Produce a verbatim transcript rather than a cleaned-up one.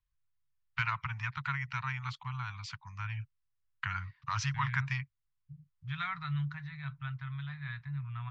Pero aprendí a tocar guitarra ahí en la escuela, en la secundaria. Creo. Así igual que a Serio? ti. Yo la verdad nunca llegué a plantearme la idea de tener una